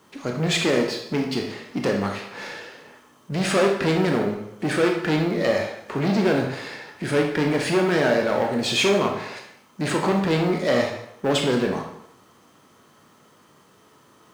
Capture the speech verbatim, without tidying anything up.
Og et nysgerrigt-medie i Danmark. Vi får ikke penge af nogen. Vi får ikke penge af politikerne. Vi får ikke penge af firmaer eller organisationer. Vi får kun penge af vores medlemmer.